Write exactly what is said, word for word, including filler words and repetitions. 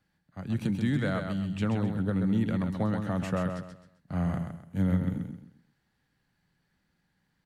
Uh, you can do that, but you generally are going to need an employment contract uh, in a